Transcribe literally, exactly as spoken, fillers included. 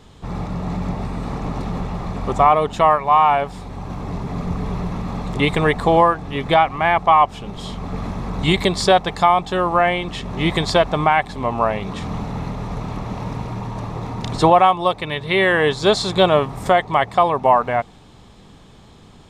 with AutoChart Live. You can record, you've got map options. You can set the contour range, you can set the maximum range. So what I'm looking at here is this is going to affect my color bar down.